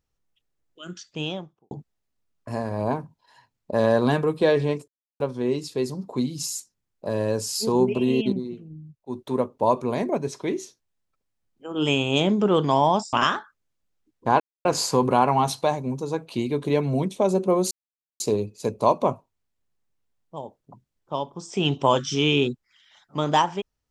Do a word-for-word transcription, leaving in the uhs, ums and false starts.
Quanto tempo? É, é, lembro que a gente outra vez fez um quiz é, Eu sobre lembro. cultura pop. Lembra desse quiz? Eu lembro, nossa. Ah, Cara, sobraram as perguntas aqui que eu queria muito fazer para você. Você topa? topo. Topo sim, pode mandar ver.